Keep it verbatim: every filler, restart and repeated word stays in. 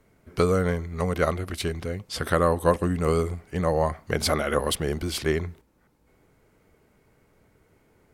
bedre end nogle af de andre betjente, ikke? Så kan der jo godt ryge noget indover, men sådan er det også med embedslægen.